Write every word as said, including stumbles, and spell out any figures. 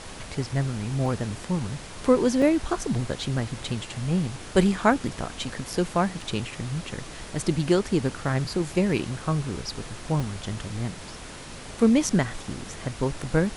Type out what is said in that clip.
his memory more than the former, for it was very possible that she might have changed her name, but he hardly thought she could so far have changed her nature as to be guilty of a crime so very incongruous with her former gentle manners. For Miss Matthews had both the birth